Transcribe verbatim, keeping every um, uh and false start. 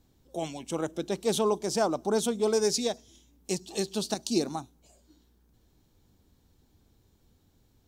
con mucho respeto, es que eso es lo que se habla. Por eso yo le decía, esto, esto está aquí, hermano.